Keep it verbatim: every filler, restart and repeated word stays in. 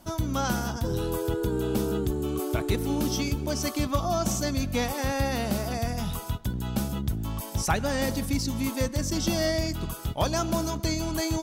amar. Pra que fugir, pois sei que você me quer. Saiba, é difícil viver desse jeito. Olha, amor, não tenho nenhum